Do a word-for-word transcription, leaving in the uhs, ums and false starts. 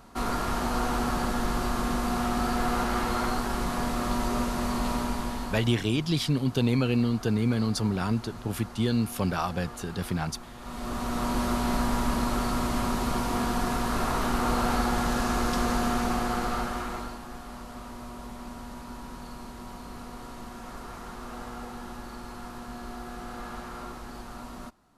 Weil die redlichen Unternehmerinnen und Unternehmer in unserem Land profitieren von der Arbeit der Finanzbehörden.